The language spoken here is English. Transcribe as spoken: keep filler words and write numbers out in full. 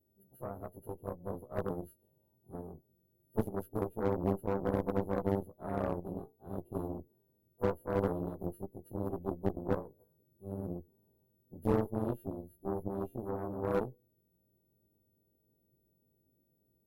If I have to go talk about others, um, physical, spiritual, mental, whatever those others are, then I can go further and I can continue to do good work. And deal with my issues. Deal with my issues along the way.